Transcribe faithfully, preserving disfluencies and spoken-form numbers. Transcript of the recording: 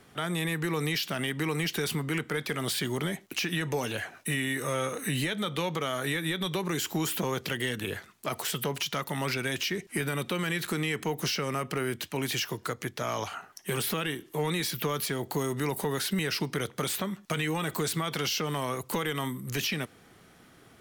ranije nije bilo ništa, nije bilo ništa jer smo bili pretjerano sigurni, je bolje. I uh, jedna dobra, jedno dobro iskustvo ove tragedije, ako se to uopće tako može reći, je da na tome nitko nije pokušao napraviti političkog kapitala. Jer u stvari ovo nije situacija u kojoj bilo koga smiješ upirat prstom, pa ni u one koje smatraš ono korijenom većina.